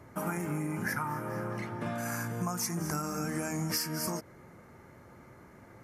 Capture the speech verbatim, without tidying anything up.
回忆上，冒险的人是否